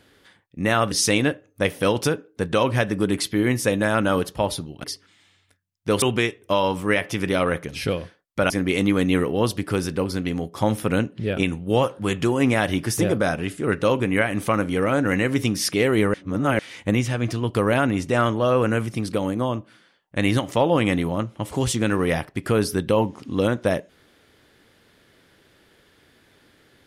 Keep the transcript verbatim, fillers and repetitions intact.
Now they've seen it, they felt it, the dog had the good experience, they now know it's possible. There's a little bit of reactivity, I reckon. Sure. But it's going to be anywhere near it was because the dog's going to be more confident yeah. in what we're doing out here. Because think yeah. about it, if you're a dog and you're out in front of your owner and everything's scary around him and he's having to look around and he's down low and everything's going on and he's not following anyone, of course you're going to react because the dog learnt that